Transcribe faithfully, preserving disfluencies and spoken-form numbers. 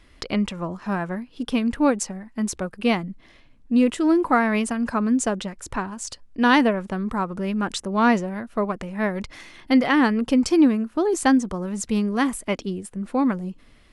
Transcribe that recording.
interval, however, he came towards her and spoke again. Mutual inquiries on common subjects passed, neither of them probably much the wiser for what they heard, and Anne continuing fully sensible of his being less at ease than formerly.